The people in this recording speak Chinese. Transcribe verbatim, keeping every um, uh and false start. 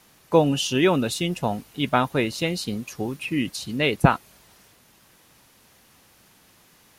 供食用的新虫一般会先行除去其内脏。